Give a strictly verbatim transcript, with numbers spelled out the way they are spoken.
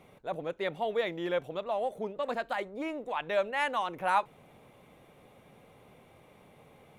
แล้วผมจะเตรียมห้องไว้อย่างดีเลยผมรับรองว่าคุณต้องประทับใจยิ่งกว่าเดิมแน่นอนครับ